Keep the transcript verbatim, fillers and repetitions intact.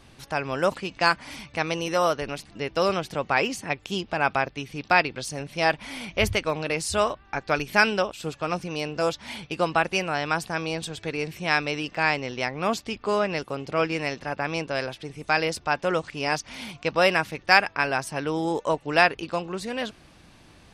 oftalmológica que han venido de, nuestro, de todo nuestro país aquí para participar y presenciar este congreso, actualizando sus conocimientos y compartiendo además también su experiencia médica en el diagnóstico, en el control y en el tratamiento de las principales patologías que pueden afectar a la salud ocular. Y conclusiones